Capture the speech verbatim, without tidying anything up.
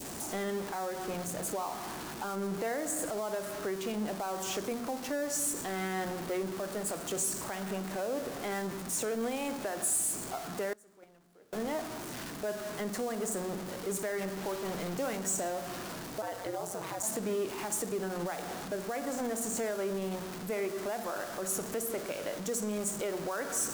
and our teams as well. Um, there's a lot of preaching about shipping cultures and the importance of just cranking code, and certainly that's, uh, there's a grain of truth in it, but, and tooling is, in, is very important in doing so, but it also has to be has to be done right. But right doesn't necessarily mean very clever or sophisticated. It just means it works